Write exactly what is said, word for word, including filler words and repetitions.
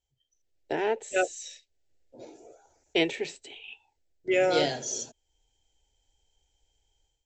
That's yep. interesting. Yeah. Yes.